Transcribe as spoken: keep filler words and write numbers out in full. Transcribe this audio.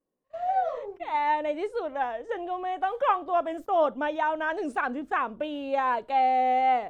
แกในที่สุดอ่ะฉันก็ไม่ต้องครองตัวเป็นโสดมายาวนานถึงสามสิบสามปีอ่ะแก